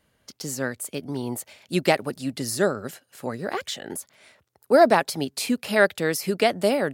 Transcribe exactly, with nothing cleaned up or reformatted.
Desserts, it means you get what you deserve for your actions. We're about to meet two characters who get their